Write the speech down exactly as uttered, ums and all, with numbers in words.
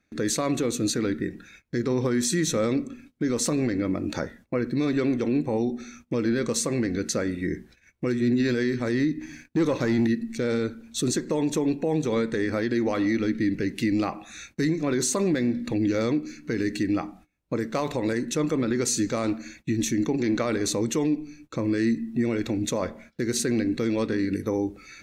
第三章嘅信息裏邊嚟到去思想呢個生命嘅問題，我哋點樣樣擁抱我哋呢一個生命嘅際遇。我哋願意你喺呢個系列嘅信息當中幫助我哋喺你話語裏邊被建立，俾我哋嘅生命同樣被你建立。我哋交託你，將今日呢個時間完全恭敬交喺你手中，求你與我哋同在，你嘅聖靈對我哋嚟到